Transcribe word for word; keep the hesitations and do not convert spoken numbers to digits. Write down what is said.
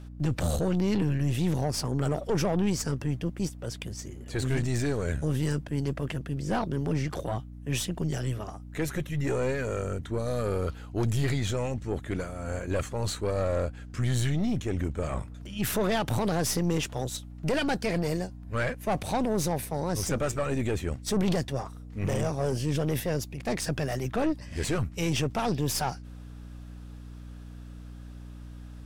de prôner le, le vivre ensemble. Alors aujourd'hui, c'est un peu utopiste parce que c'est... C'est ce que vit, je disais, ouais. On vit un peu une époque un peu bizarre, mais moi j'y crois. Je sais qu'on y arrivera. Qu'est-ce que tu dirais, euh, toi, euh, aux dirigeants pour que la, la France soit plus unie quelque part? Il faudrait apprendre à s'aimer, je pense. Dès la maternelle, il ouais. faut apprendre aux enfants à s'aimer. Donc ça passe par l'éducation. C'est obligatoire. Mmh. D'ailleurs, euh, j'en ai fait un spectacle qui s'appelle À l'école. Bien sûr. Et je parle de ça.